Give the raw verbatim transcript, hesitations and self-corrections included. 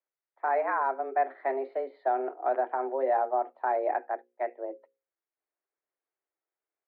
Tai haf yn berchen i Saeson oedd y rhan fwyaf o'r tai a dargedwyd.